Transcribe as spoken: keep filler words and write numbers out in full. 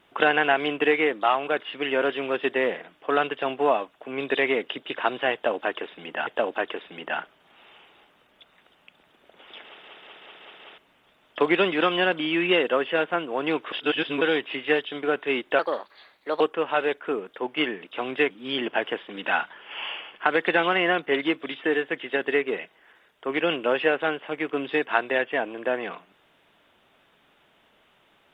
우크라이나 난민들에게 마음과 집을 열어준 것에 대해 폴란드 정부와 국민들에게 깊이 감사했다고 밝혔습니다. 했다고 밝혔습니다. 독일은 유럽연합 이유의 러시아산 원유 수도 중단을 지지할 준비가 돼 있다고 로버트 하베크 독일 경제 이 일 밝혔습니다. 하베크 장관은 이날 벨기에 브뤼셀에서 기자들에게 독일은 러시아산 석유 금수에 반대하지 않는다며